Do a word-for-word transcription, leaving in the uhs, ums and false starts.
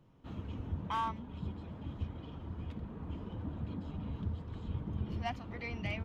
Um, so that's what we're doing today.